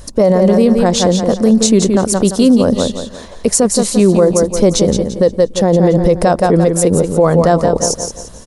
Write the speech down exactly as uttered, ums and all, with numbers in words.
been under the impression that Ling Chu did not speak English, except a few words of Pidgin that Chinamen pick up through mixing with foreign devils.